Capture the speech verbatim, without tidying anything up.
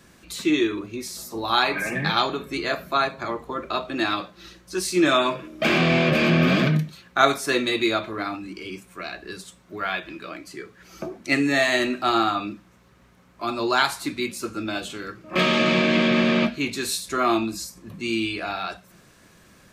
Two, he slides okay. out of the F five power chord, up and out. Just, you know, I would say maybe up around the eighth fret is where I've been going to. And then um, on the last two beats of the measure, he just strums the uh,